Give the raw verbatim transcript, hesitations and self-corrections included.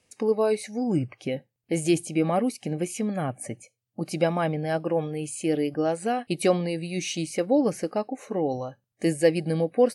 Сплываюсь в улыбке. Здесь тебе, Маруськин, восемнадцать. У тебя мамины огромные серые глаза и темные вьющиеся волосы, как у Фрола. Ты с завидным упорством